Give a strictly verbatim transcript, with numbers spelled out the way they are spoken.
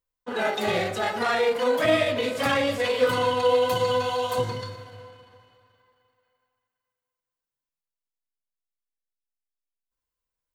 ประเทศไทยทวีมีชัยชโย